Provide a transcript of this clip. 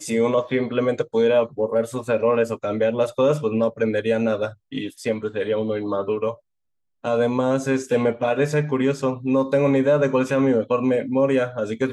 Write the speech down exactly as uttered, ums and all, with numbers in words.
si uno simplemente pudiera borrar sus errores o cambiar las cosas, pues no aprendería nada y siempre sería uno inmaduro. Además, este, me parece curioso, no tengo ni idea de cuál sea mi mejor memoria, así que